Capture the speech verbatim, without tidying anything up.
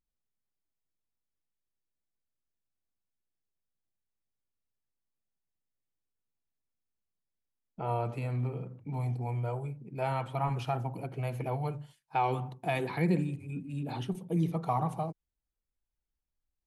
اه دي بوينت مهمة أوي. لا أنا بصراحة مش عارف آكل أكل ناي في الأول. هقعد آه، الحاجات اللي اللي هشوف أي فاكهة أعرفها